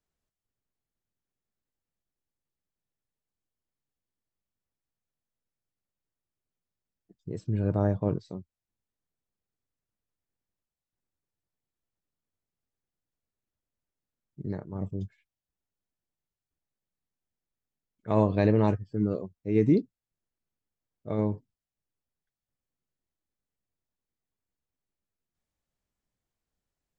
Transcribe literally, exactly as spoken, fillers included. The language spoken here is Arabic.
الاسم مش غريب عليا خالص اه. لا معرفوش. اه غالبا عارف الفيلم ده اه، هي دي. اه.